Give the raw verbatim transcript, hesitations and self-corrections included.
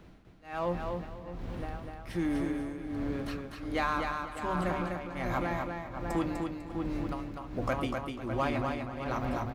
แล้วคือทายาช่วงแรกเนี่ยครับคุณคุณคุณปกติหรือว่ายังไม่รับ